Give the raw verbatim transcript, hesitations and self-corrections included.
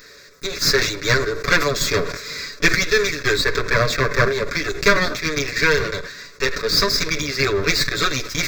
Il s'agit bien de prévention. Depuis deux mille deux, cette opération a permis à plus de quarante-huit mille jeunes d'être sensibilisés aux risques auditifs